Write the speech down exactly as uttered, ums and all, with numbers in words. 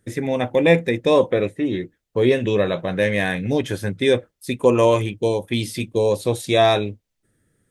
hicimos una colecta y todo, pero sí, fue bien dura la pandemia en muchos sentidos, psicológico, físico, social.